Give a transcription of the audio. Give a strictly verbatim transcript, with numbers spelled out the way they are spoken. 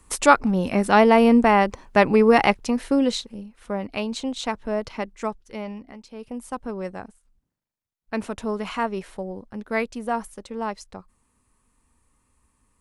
It struck me as I lay in bed that we were acting foolishly, for an ancient shepherd had dropped in and taken supper with us, and foretold a heavy fall and great disaster to livestock.